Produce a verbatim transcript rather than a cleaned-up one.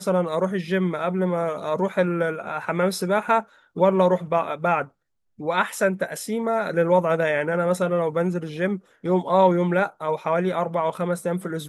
مثلا اروح الجيم قبل ما اروح ال- ال- حمام السباحه، ولا اروح بع- بعد؟ واحسن تقسيمه للوضع ده، يعني انا مثلا لو بنزل الجيم يوم اه ويوم لا، او حوالي اربع او خمس ايام في الاسبوع،